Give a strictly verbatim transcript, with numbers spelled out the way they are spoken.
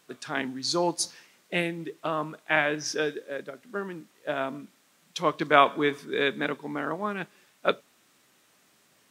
the time results. And um, as uh, uh, Doctor Berman um, talked about with uh, medical marijuana, uh,